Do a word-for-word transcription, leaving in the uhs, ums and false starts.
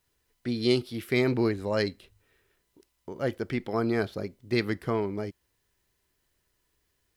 be Yankee fanboys like like the people on Yes, like David Cohn, like